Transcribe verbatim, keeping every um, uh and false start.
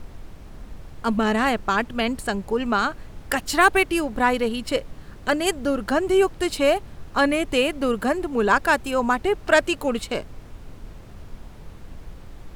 અમારા એપાર્ટમેન્ટ સંકુલમાં કચરાપેટી ઉભરાઈ રહી છે અને દુર્ગંધયુક્ત છે અને તે દુર્ગંધ મુલાકાતીઓ માટે પ્રતિકૂળ છે.